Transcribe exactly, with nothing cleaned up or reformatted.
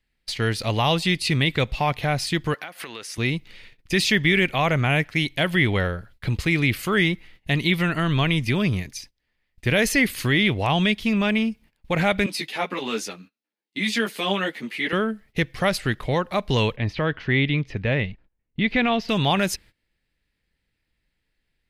allows you to make a podcast super effortlessly, distribute it automatically everywhere, completely free, and even earn money doing it. Did I say free while making money? What happened to capitalism? Use your phone or computer, hit press record, upload, and start creating today. You can also monetize